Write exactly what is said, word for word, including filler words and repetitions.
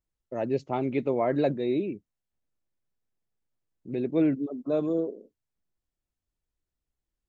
राजस्थान की तो वार्ड लग गई। बिल्कुल मतलब